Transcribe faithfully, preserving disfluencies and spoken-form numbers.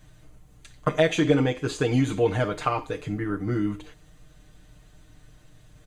I'm actually going to make this thing usable and have a top that can be removed.